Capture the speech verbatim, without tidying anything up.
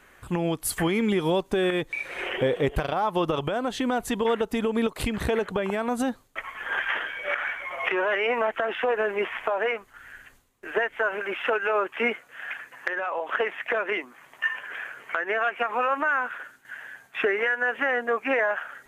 אנחנו צפויים לראות אה, אה, את הרב ועוד הרבה אנשים מהציבור הדתי-לאומי לוקחים חלק בעניין הזה? תראה, אם אתה שואל על מספרים, זה צריך לשאול לא אותי, אלא עורכי סקרים. אני רק יכול לומר שהעניין הזה נוגע